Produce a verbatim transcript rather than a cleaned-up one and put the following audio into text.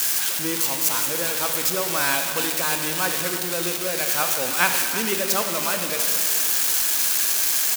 มีของฝากให้ด้วยนะครับไปเที่ยวมาบริการดีมากอยากให้ไปที่ระลึกด้วยนะครับผมอ่ะนี่มีกระเช้าผลไม้หนึ่งกระ